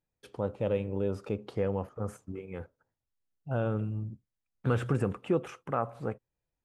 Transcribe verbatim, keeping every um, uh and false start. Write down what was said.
explicar que era em inglês o que é que é uma francesinha. Ahm, mas, por exemplo, que outros pratos é que